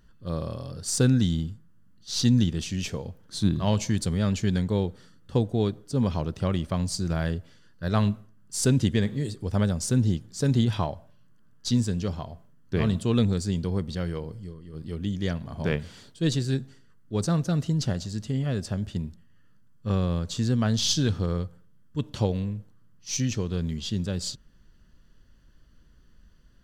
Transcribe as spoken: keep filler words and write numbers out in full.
呃生理心理的需求，是，然后去怎么样去能够透过这么好的调理方式来来让身体变得，因为我坦白讲，身体身体好，精神就好，然后你做任何事情都会比较有有有有力量嘛，对，所以其实我这样这样听起来，其实天一爱的产品，呃，其实蛮适合不同需求的女性在使用。